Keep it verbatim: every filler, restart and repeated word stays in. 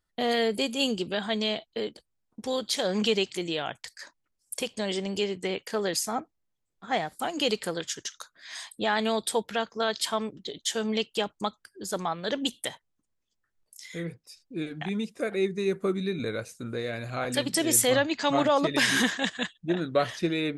Ee, dediğin gibi hani e, bu çağın gerekliliği artık. Teknolojinin geride kalırsan hayattan geri kalır çocuk. Yani o toprakla çam, çömlek yapmak zamanları bitti. Evet, e, bir miktar evde yapabilirler aslında yani Tabii halen tabii, e, bah- seramik hamuru alıp bahçeli bir değil mi bahçeli